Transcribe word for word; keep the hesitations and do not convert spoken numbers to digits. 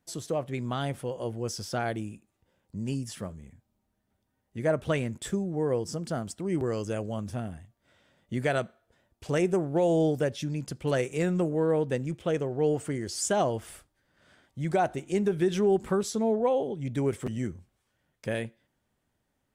also still have to be mindful of what society needs from you. You got to play in two worlds, sometimes three worlds at one time. You got to play the role that you need to play in the world. Then you play the role for yourself. You got the individual personal role. You do it for you. Okay.